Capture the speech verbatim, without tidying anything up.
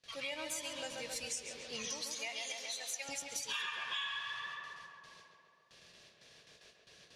Curieron siglas de oficio, industria y legislación específica.